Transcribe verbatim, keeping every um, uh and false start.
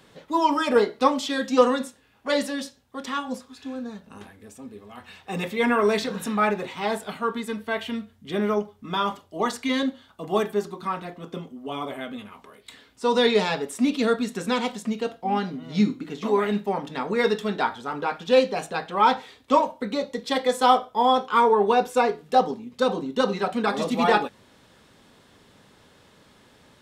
We will reiterate, don't share deodorants, razors, or towels. Who's doing that? Uh, I guess some people are. And if you're in a relationship with somebody that has a herpes infection, genital, mouth, or skin, avoid physical contact with them while they're having an outbreak. So there you have it. Sneaky herpes does not have to sneak up on mm-hmm. you because you are informed now. We are the Twin Doctors. I'm Doctor J, that's Doctor I. Don't forget to check us out on our website, w w w dot twin doctors t v dot com.